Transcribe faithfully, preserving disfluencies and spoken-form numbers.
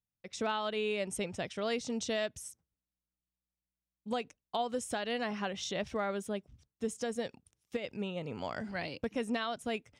sexuality and same-sex relationships, like all of a sudden I had a shift where I was like, this doesn't fit me anymore. Right. Because now it's like,